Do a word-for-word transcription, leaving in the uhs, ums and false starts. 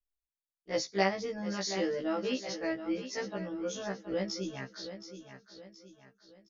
Les planes d'inundació de l'Obi es caracteritzen per nombrosos afluents i llacs.